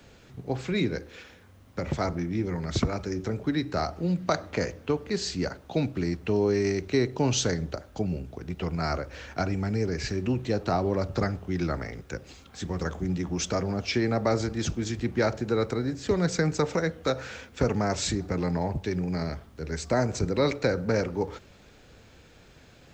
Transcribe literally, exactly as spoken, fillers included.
offrire, per farvi vivere una serata di tranquillità, un pacchetto che sia completo e che consenta comunque di tornare a rimanere seduti a tavola tranquillamente. Si potrà quindi gustare una cena a base di squisiti piatti della tradizione senza fretta, fermarsi per la notte in una delle stanze dell'albergo